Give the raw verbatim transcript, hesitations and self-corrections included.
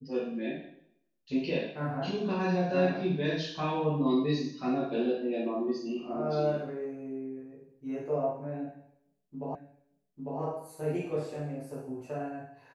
धर्म में, ठीक है, हाँ हाँ क्यों कहा जाता हाँ है हाँ। कि वेज खाओ और नॉनवेज खाना गलत है या नॉनवेज नहीं खाना चाहिए? अरे ये तो आपने बहुत बहुत सही क्वेश्चन मेरे से पूछा है।